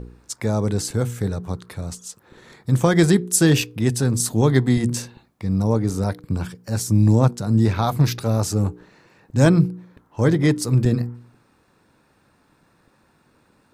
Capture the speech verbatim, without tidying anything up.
Ausgabe des Hörfehler-Podcasts. In Folge siebzig geht es ins Ruhrgebiet, genauer gesagt nach Essen-Nord an die Hafenstraße. Denn heute geht es um den